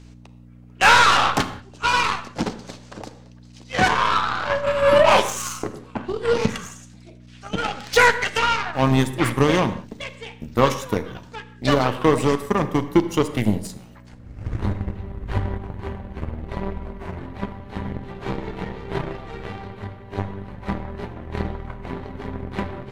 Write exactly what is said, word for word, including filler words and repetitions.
On jest uzbrojony. Dość tego. Ja wchodzę od frontu, ty przez piwnicę.